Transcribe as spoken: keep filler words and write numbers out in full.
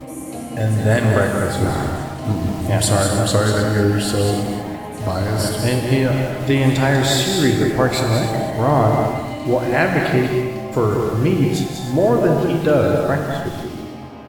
and then breakfast with you. I'm sorry, I'm sorry that you're so biased. And you know, the entire series of Parks and Rec, Ron will advocate for meats more than he does breakfast with you.